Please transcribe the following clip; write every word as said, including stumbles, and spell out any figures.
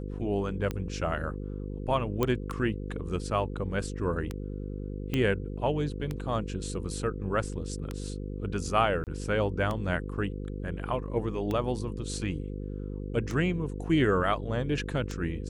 pool in Devonshire, upon a wooded creek of the Salcombe estuary. He had always been conscious of a certain restlessness, a desire to sail down that creek and out over the levels of the sea, a dream of queer, outlandish countries